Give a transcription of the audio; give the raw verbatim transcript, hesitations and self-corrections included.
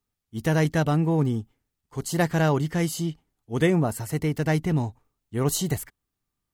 いただいた番号にこちらから折り返しお電話させていただいてもよろしいですか？